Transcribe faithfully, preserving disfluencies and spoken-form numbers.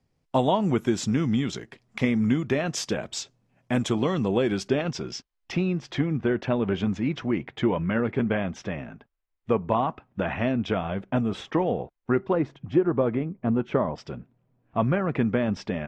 Along with this new music came new dance steps, and to learn the latest dances, teens tuned their televisions each week to American Bandstand. The bop, the hand jive, and the stroll replaced jitterbugging and the Charleston. American Bandstand